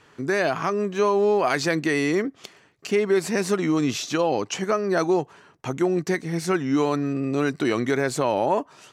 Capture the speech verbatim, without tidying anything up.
네, 항저우 아시안게임 케이비에스 해설위원이시죠. 최강야구 박용택 해설위원을 또 연결해서